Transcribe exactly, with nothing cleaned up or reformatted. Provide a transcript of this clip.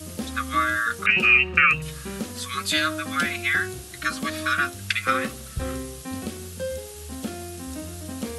to the wire. So once you have the wire here, because we fed it behind,